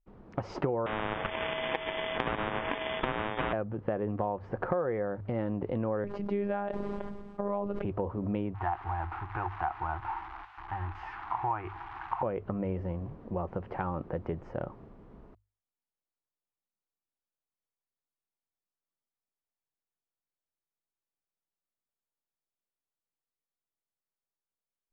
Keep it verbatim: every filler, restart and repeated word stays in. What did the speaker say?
a story that involves the courier, and in order to do that are all the people who made that web, who built that web, and it's quite, quite amazing wealth of talent that did so.